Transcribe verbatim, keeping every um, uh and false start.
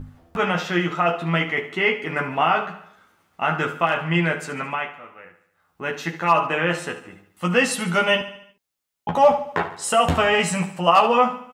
I'm gonna show you how to make a cake in a mug under five minutes in the microwave. Let's check out the recipe. For this we're gonna need cocoa, self-raising flour,